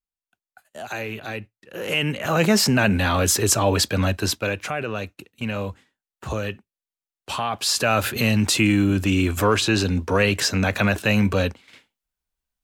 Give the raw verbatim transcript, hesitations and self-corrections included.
I, I, and I guess not now, it's, it's always been like this, but I try to like, you know, put pop stuff into the verses and breaks and that kind of thing. But